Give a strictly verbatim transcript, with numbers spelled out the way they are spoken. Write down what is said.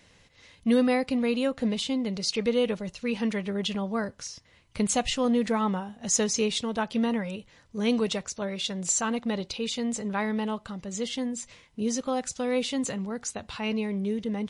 New American Radio commissioned and distributed over three hundred original works. Conceptual new drama, associational documentary, language explorations, sonic meditations, environmental compositions, musical explorations, and works that pioneer new dimensions